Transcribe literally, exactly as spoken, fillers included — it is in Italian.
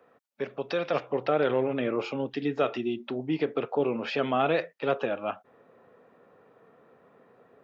Per poter trasportare l'oro nero sono utilizzati dei tubi che percorrono sia mare che la terra.